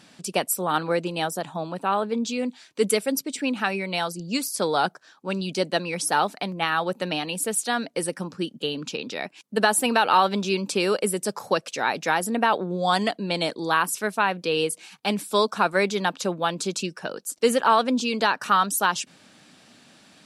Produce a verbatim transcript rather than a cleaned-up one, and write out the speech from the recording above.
to get salon-worthy nails at home with Olive and June, the difference between how your nails used to look when you did them yourself and now with the Mani system is a complete game changer. The best thing about Olive and June too is it's a quick dry. Dries in about one minute, lasts for five days, and full coverage in up to one to two coats. Visit olive and june dot com slash